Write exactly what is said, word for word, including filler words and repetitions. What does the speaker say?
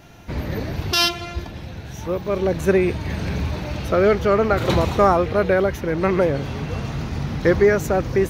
super luxury చదివండి చూడండి అక్కడ మొత్తం అల్ట్రా డీలక్స్ రెండు ఉన్నాయి ఏపీఎస్ఆర్టీసీ